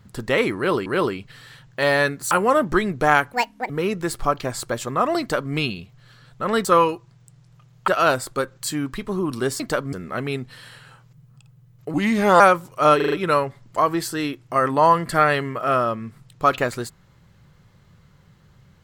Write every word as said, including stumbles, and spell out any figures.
today, really, really. And I want to bring back what, what made this podcast special, not only to me, not only so to us, but to people who listen to us. I mean, we have, uh, you know, obviously our longtime um, podcast list.